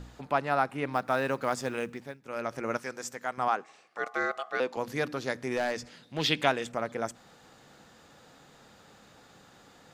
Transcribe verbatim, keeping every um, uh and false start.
Compañía aquí en Matadero, que va a ser el epicentro de la celebración de este carnaval, de conciertos y actividades musicales para que las